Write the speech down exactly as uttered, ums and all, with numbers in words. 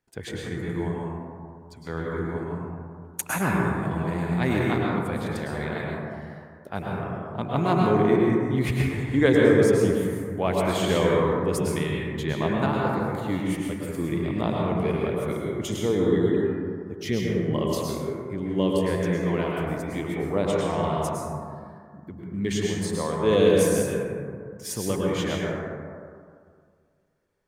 It's actually a pretty good one. It's a very good one. I don't know, man. I eat, I'm a vegetarian. I, I don't know. I'm, I'm not motivated. You, you guys know this if you've watched the show or listened to me, Jim. I'm not like a huge like foodie. I'm not motivated by food, which is very weird. Like Jim loves food. He loves the idea of going out to these beautiful restaurants, Michelin star this, celebrity chef.